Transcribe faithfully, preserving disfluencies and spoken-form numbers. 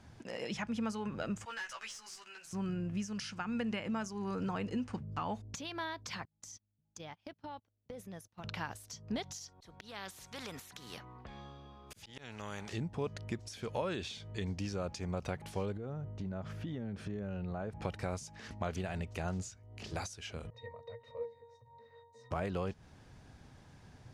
Ich habe mich immer so empfunden, als ob ich so, so, so ein, wie so ein Schwamm bin, der immer so neuen Input braucht. Thema Takt, der Hip-Hop-Business-Podcast mit Tobias Wilinski. Viel neuen Input gibt's für euch in dieser Thema-Takt-Folge, die nach vielen, vielen Live-Podcasts mal wieder eine ganz klassische Thema-Takt-Folge ist. Zwei Leute